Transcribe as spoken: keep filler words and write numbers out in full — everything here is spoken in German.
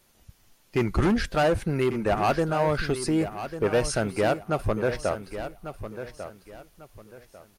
Den Grünstreifen neben der Adenauer Chaussee bewässern Gärtner von der Stadt.